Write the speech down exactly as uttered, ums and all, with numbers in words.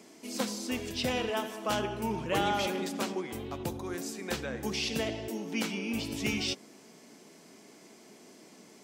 Co si včera v parku hráli, oni všichni spamují a pokoje si nedají. Už neuvidíš příště.